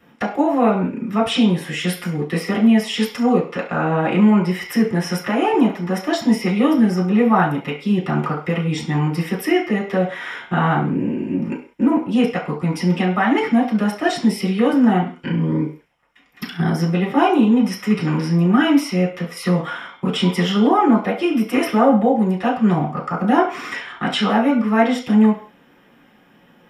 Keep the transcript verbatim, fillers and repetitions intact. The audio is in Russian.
Такого вообще не существует. То есть, вернее, существует иммунодефицитное состояние. Это достаточно серьезные заболевания, такие там, как первичный иммунодефицит. Это, ну, есть такой контингент больных, но это достаточно серьезное заболевание. Ими действительно мы занимаемся. Это все очень тяжело, но таких детей, слава богу, не так много. Когда человек говорит, что у него